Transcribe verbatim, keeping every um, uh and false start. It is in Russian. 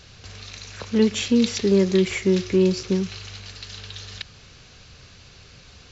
включи следующую песню